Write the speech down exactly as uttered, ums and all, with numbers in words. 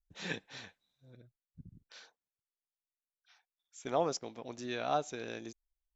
C'est marrant parce qu'on peut- on dit ah c'est les